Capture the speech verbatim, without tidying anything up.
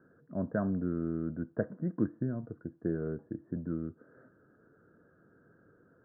en termes de, de tactique aussi, hein, parce que c'était, euh, c'est, c'est de...